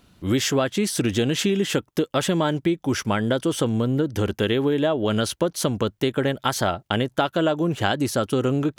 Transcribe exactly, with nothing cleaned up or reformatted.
विश्वाची सृजनशील शक्त अशें मानपी कुश्मांडाचो संबंद धर्तरेवयल्या वनस्पत संपत्तेकडेन आसा आनी ताका लागून ह्या दिसाचो रंग